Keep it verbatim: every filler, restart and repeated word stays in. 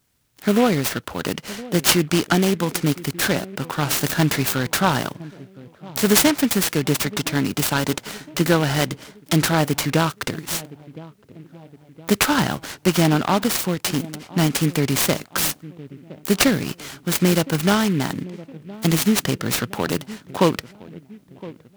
Her lawyers reported that she would be unable to make the trip across the country for a trial. So the San Francisco district attorney decided to go ahead and try the two doctors. The trial began on August fourteenth, nineteen thirty-six. The jury was made up of nine men, and as newspapers reported, quote,